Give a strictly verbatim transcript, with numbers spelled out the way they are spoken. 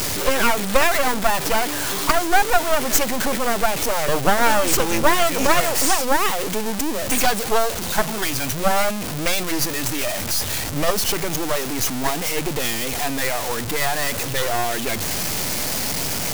in our very own backyard. I love that we have a chicken coop in our backyard. But why? So do we why, do why, this? Yeah, why do we do this? Because, well, a couple of reasons. One main reason is the eggs. Most chickens will lay at least one egg a day, and they are organic. They are like